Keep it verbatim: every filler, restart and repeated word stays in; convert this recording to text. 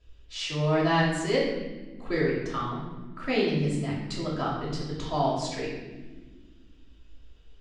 Sure, that's it, queried Tom, craning his neck to look up into the tall, straight